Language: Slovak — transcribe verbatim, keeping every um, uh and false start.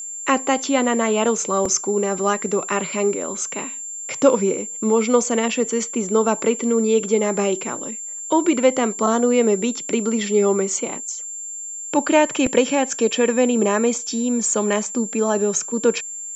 A Tatiana na Jaroslavskú na vlak do Archangelska. Kto vie, možno sa naše cesty znova pretnú niekde na Bajkale. Obidve tam plánujeme byť približne o mesiac. Po krátkej prechádzke Červeným námestím som nastúpila do skutočného